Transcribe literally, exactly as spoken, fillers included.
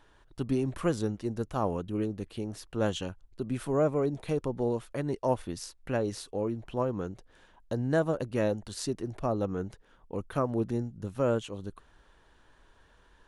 to be imprisoned in the tower during the king's pleasure, to be forever incapable of any office, place, or employment, and never again to sit in parliament or come within the verge of the